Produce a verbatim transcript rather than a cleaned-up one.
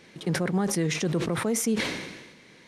Інформацію щодо професій